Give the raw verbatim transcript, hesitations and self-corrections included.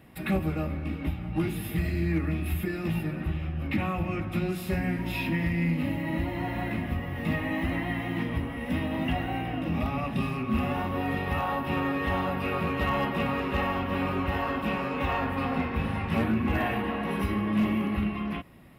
Covered up with fear and filth and cowardice and shame. Lover, lover, lover, lover, lover, lover, lover, lover, and then